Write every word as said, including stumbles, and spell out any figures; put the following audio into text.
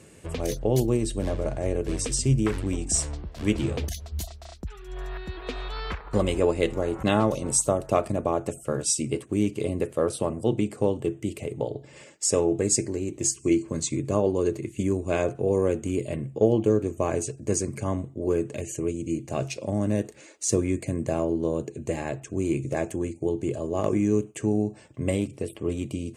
notified always whenever I release a C D F Weeks video. Let me go ahead right now and start talking about the first C D F week, and the first one will be called the P-Cable. So basically this week, once you download it, if you have already an older device, it doesn't come with a three D touch on it, so you can download that week. That week will be allow you to make the three D